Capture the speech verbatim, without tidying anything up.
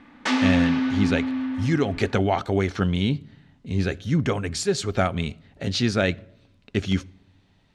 And he's like, you don't get to walk away from me. And he's like, you don't exist without me. And she's like, if you